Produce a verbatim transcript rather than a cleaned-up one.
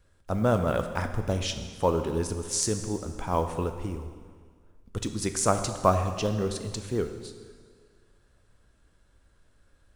A murmur of approbation followed Elizabeth's simple and powerful appeal, but it was excited by her generous interference.